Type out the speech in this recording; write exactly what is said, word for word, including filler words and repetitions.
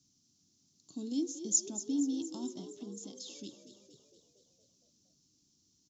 Collins is dropping me off at Prinsep Street.